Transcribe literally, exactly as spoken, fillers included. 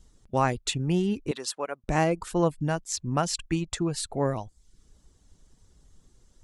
Why, to me it is what a bag full of nuts must be to a squirrel.